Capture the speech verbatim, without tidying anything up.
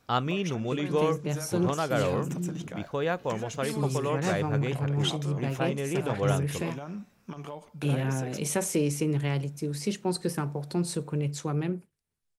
আমি নুমলীগড় শোধনাগাৰৰ বিষয়া কৰ্মচাৰীসকলৰ প্ৰায়ভাগেই থাকে refinery নগৰাঞ্চলত। Et, euh, et ça, c'est, c'est une réalité aussi. Je pense que c'est important de se connaître soi-même.